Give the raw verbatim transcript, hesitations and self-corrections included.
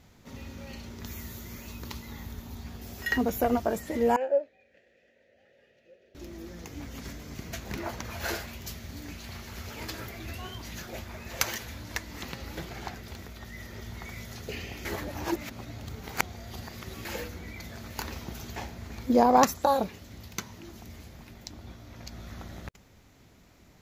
Mabasar na para sila. Ya va a estar.